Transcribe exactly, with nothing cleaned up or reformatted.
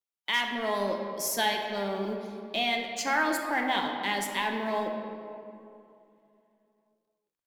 Admiral Cyclone, and Charles Parnell as Admiral